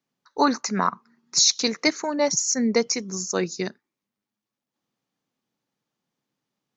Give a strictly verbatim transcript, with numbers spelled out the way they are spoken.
Uletma teckel tafunast send ad tt-id-tẓẓeg.